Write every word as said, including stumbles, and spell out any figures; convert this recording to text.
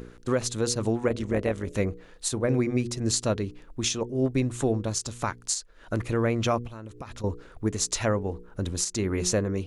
The rest of us have already read everything, so when we meet in the study, we shall all be informed as to facts, and can arrange our plan of battle with this terrible and mysterious enemy.